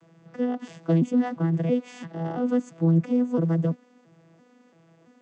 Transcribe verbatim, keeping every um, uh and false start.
Conțină cu Andrei, vă spun că e vorba de o